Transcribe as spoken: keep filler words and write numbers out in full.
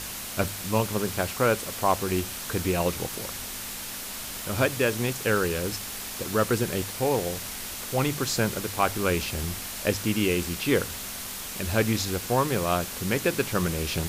of low-income living tax credits a property could be eligible for. Now, H U D designates areas that represent a total twenty percent of the population as D D As each year, and H U D uses a formula to make that determination